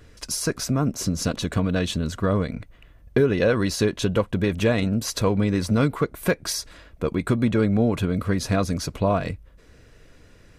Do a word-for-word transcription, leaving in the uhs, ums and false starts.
six months in such a combination is growing. Earlier, researcher Doctor Bev James told me there's no quick fix, but we could be doing more to increase housing supply.